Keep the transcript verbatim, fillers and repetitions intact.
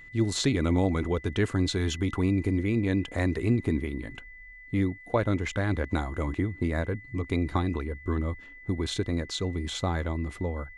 You'll see in a moment what the difference is between convenient and inconvenient. You quite understand it now, don't you?" he added, looking kindly at Bruno, who was sitting at Sylvie's side on the floor.